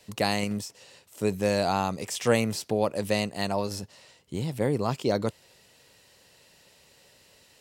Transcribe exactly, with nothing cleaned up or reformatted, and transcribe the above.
games for the um, extreme sport event, and I was, yeah, very lucky. I got